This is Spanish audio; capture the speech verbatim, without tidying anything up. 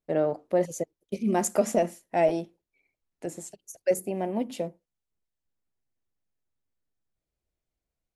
pero puedes hacer muchísimas cosas ahí. Entonces se subestiman mucho.